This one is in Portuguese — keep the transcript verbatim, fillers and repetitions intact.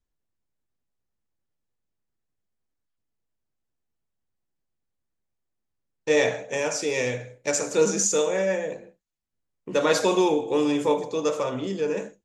É, é assim, é, essa transição é. Ainda mais quando, quando envolve toda a família, né?